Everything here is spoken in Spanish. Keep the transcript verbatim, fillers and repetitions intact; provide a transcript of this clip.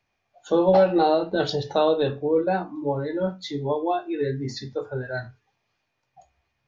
Fue gobernador de los estados de Puebla, Morelos, Chihuahua y del Distrito Federal.